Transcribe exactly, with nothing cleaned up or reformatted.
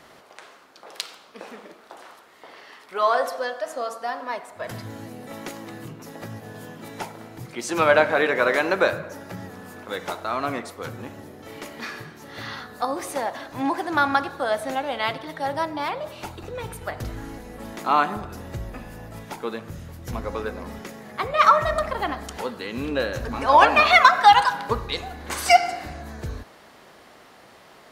Rolls වලට sauce දාන්න මම එක්ස්පර්ට්. කිසිම වැඩක් හරියට කරගන්න බෑ. හැබැයි කතාව නම් එක්ස්පර්ට් නේ. ඔව් සර්. මොකද මම මගේ පර්සනල් රෙනාටි කියලා කරගන්නේ නෑනේ. ඉතින් මම එක්ස්පර්ට්. ආ එහෙමද? කොහෙද? මම කපල් දෙන්නම්. අනේ ඕනේ මම කරගන්න. ඔය දෙන්න. ඕනේ නැහැ මම කරගන්න. ඔය දෙන්න.